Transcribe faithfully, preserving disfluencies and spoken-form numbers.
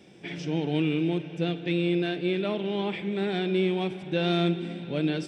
يحشر المتقين إلى الرحمن وفدا ونسأل